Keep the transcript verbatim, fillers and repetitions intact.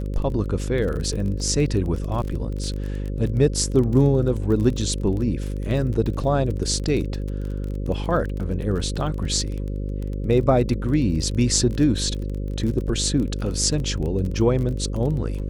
public affairs and sated with opulence, amidst the ruin of religious belief and the decline of the state, the heart of an aristocracy may by degrees be seduced to the pursuit of sensual enjoyments only.